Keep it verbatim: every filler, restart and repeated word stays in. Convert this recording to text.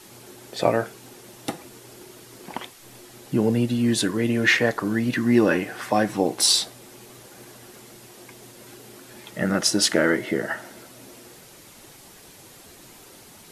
Solder. You will need to use a Radio Shack reed relay, five volts. And that's this guy right here.